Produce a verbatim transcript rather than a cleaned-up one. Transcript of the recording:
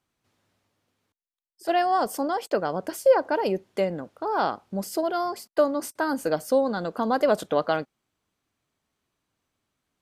それはその人が私やから言ってんのか、もうその人のスタンスがそうなのかまではちょっとわからん。